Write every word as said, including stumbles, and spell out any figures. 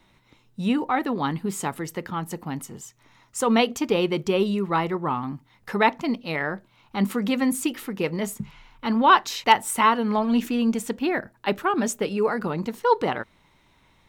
You are the one who suffers the consequences. So make today the day you right a wrong, correct an error, and forgive and seek forgiveness, and watch that sad and lonely feeling disappear. I promise that you are going to feel better.